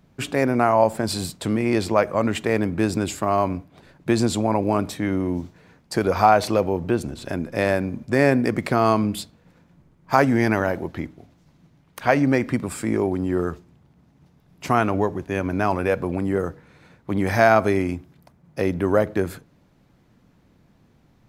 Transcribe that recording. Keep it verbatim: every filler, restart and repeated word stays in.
Understanding our offenses, to me, is like understanding business from business one oh one to to the highest level of business. And, and then it becomes how you interact with people, how you make people feel when you're trying to work with them. And not only that, but when you're when you have a, a directive